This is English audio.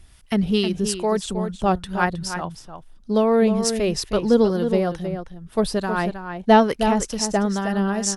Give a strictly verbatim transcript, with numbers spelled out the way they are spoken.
And he, and the he, scourged, the scourged one, thought to hide himself, himself lowering his face, but little it availed him. For said I, Thou that castest down thine eyes,